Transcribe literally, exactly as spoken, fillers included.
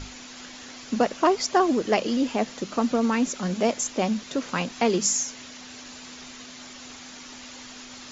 But Five Star would likely have to compromise on that stand to find Alice.